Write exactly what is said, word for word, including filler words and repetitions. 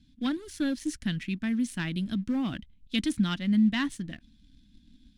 one who serves his country by residing abroad, yet is not an ambassador.